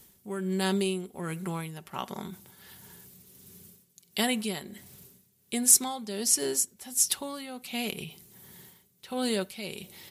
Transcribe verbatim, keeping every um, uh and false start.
we're numbing or ignoring the problem. And again, in small doses, that's totally okay. Totally okay.